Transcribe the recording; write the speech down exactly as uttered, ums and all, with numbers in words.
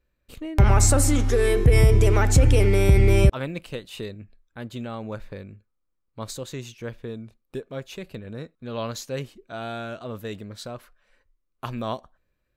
All my sausage dripping, dip my chicken in it. I'm in the kitchen, and you know I'm whipping. My sausage dripping, dip my chicken in it. In all honesty, uh, I'm a vegan myself. I'm not.